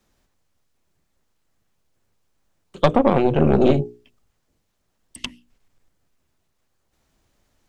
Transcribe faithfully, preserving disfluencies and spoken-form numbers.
اه طبعا ريال مدريد.